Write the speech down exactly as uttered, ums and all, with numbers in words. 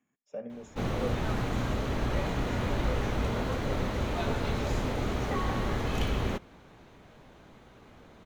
Seine Musik hören.